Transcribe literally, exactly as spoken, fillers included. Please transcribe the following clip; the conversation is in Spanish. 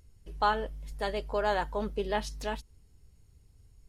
La nave principal está decorada con pilastras